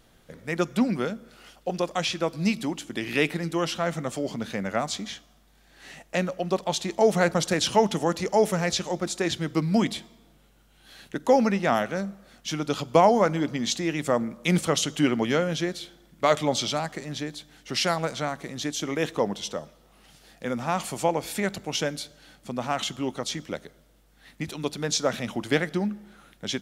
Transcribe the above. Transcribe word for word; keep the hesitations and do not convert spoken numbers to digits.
Nee, dat doen we omdat als je dat niet doet, we de rekening doorschuiven naar volgende generaties. En omdat als die overheid maar steeds groter wordt, die overheid zich ook met steeds meer bemoeit. De komende jaren zullen de gebouwen waar nu het ministerie van Infrastructuur en Milieu in zit, Buitenlandse Zaken in zit, Sociale Zaken in zit, zullen leeg komen te staan. In Den Haag vervallen veertig procent van de Haagse bureaucratieplekken. Niet omdat de mensen daar geen goed werk doen, daar zit